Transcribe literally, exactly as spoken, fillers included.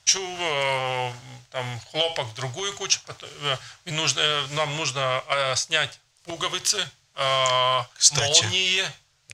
там, хлопок в другую кучу. И нужно, нам нужно снять пуговицы, кстати, молнии.